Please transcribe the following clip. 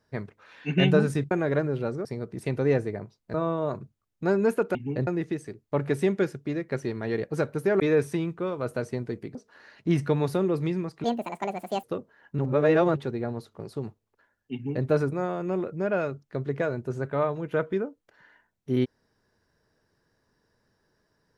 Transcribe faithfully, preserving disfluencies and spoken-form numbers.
ejemplo. Ujú, Entonces, si van a grandes rasgos, ciento diez, digamos. No, no, no está tan, ujú. tan difícil, porque siempre se pide casi en mayoría. O sea, te estoy hablando, pides cinco, va a estar ciento y picos. Y como son los mismos clientes a los cuales les hacías esto, no va a ir a mucho, digamos, su consumo. Ujú. Entonces, no, no, lo- no era complicado. Entonces, acababa muy rápido. Y